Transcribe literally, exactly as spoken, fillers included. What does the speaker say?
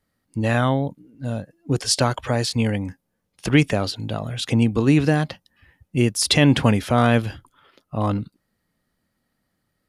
Now, uh, with the stock price nearing three thousand dollars, can you believe that? It's ten twenty-five on